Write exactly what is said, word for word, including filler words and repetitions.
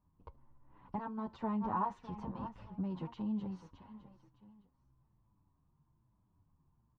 And I'm not trying to ask you to make major changes.